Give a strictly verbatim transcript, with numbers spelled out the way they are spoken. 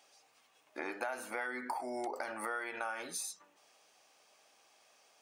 That's very cool and very nice.